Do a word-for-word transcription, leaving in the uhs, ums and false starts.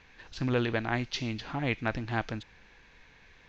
Similarly, when I change height, nothing happens.